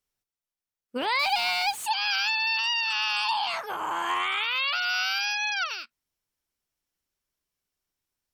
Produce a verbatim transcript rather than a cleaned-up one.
うるせーよ